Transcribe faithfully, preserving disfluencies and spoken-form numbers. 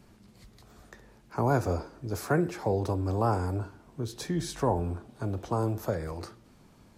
However, the French hold on Milan was too strong and the plan failed.